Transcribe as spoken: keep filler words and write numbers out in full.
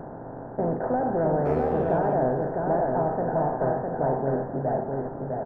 In club rowing, regattas less often offer lightweight events.